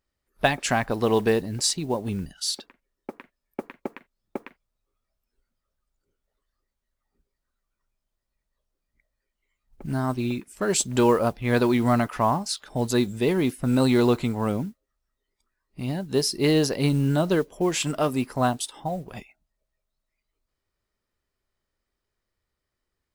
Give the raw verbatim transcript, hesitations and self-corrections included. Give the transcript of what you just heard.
backtrack a little bit and see what we missed. Now the first door up here that we run across holds a very familiar looking room. And this is another portion of the collapsed hallway.